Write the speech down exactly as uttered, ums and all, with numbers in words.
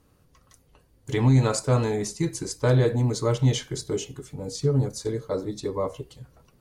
Прямые иностранные инвестиции стали одним из важнейших источников финансирования в целях развития в Африке.